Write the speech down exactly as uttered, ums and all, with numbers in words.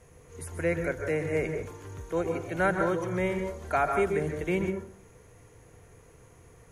spray करते हैं तो इतना डोज में काफ़ी बेहतरीन